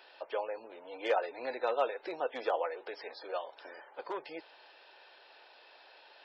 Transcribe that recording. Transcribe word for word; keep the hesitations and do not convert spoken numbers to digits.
အပြောင်းလဲမှုတွေမြင်ခဲ့ရတယ်နိုင်ငံတကာကလည်းအသိအမှတ်ပြုကြပါတယ်သိစိန်ဆွေးအောင်အခုဒီ